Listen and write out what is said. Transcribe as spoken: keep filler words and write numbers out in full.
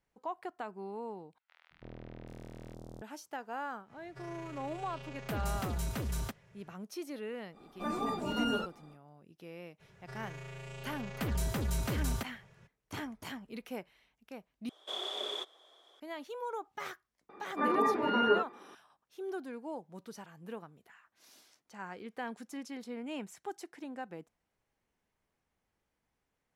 꺾였다고 하시다가 아이고 너무 아프겠다. 이 망치질은 이게 리듬이거든요. 이게 약간 탕탕 탕탕 탕탕 이렇게 이렇게 리... 그냥 힘으로 빡빡 내려치고 그러면 힘도 들고 못도 잘 안 들어갑니다. 자, 일단 구칠칠칠 님 스포츠 크림과 매